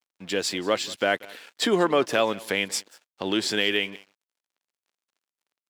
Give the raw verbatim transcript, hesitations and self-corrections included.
Jessie rushes back to her motel and faints, hallucinating